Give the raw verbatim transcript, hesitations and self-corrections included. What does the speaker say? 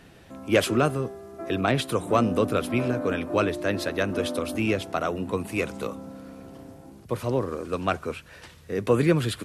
Y a su lado, el maestro Juan Dotras Vila, con el cual está ensayando estos días para un concierto. Por favor, don Marcos, eh, podríamos escuchar.